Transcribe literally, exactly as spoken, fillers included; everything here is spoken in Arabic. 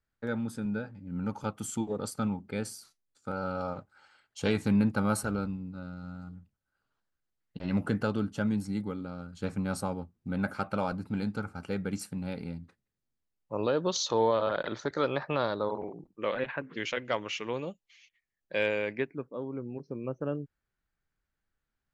حاجة الموسم ده، يعني منكم خدتوا السوبر أصلا والكاس، فشايف إن أنت مثلا آه، يعني ممكن تاخدوا الشامبيونز ليج، ولا شايف إن هي صعبة بما إنك حتى لو عديت من الإنتر فهتلاقي باريس في النهائي يعني؟ والله بص، هو الفكرة إن إحنا لو لو أي حد يشجع برشلونة، آه، جيت له في أول الموسم مثلا